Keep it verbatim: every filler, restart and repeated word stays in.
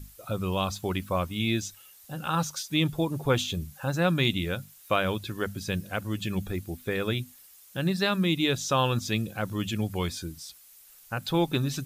over the last forty-five years and asks the important question, has our media failed to represent Aboriginal people fairly, and is our media silencing Aboriginal voices? Our talk in this